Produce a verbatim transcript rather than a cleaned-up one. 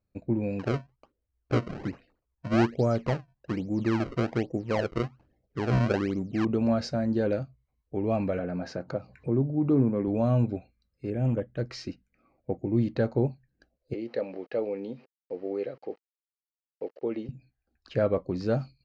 nkulungo taxi byekwata ku luguudo olufuuka okuvaako era nga lwe luguudo mwasanjala olwambalala Masaka. Oluguudo luno luwanvu era nga taxi okuluyitako eyita mu butawuni obuwerako okuli Kyabakuza